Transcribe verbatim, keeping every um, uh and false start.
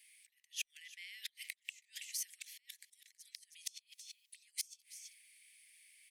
l'attachement à la mer, la culture et le savoir-faire que représente ce métier. Il y a aussi